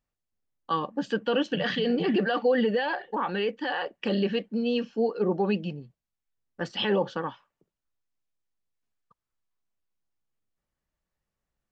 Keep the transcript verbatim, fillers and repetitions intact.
اه بس اضطريت في الاخر اني اجيب لها كل ده، وعملتها كلفتني فوق أربعمية جنيه. بس حلوه بصراحه.